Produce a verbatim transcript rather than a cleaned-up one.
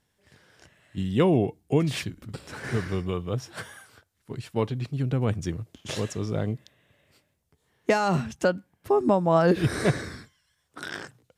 Jo, und was? Ich wollte dich nicht unterbrechen, Simon. Ich wollte so sagen. Ja, dann wollen wir mal.